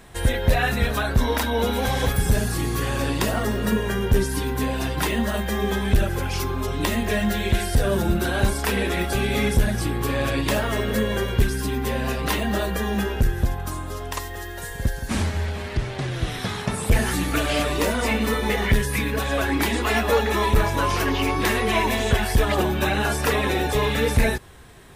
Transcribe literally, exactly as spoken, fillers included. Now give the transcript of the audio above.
Тебя не могу, за тебя я умру, без тебя не могу. Я прошу, не гони, все у нас впереди. За тебя я умру, без тебя не могу. За тебя я умру, без тебя не могу. Я прошу, не гони, все у нас впереди.